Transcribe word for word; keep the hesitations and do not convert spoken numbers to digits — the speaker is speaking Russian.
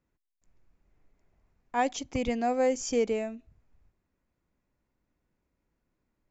а четыре новая серия